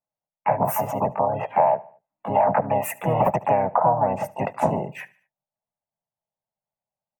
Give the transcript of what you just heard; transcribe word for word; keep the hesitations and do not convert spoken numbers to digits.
Considering the boy's part, the alchemist gave the girl coins to the teach.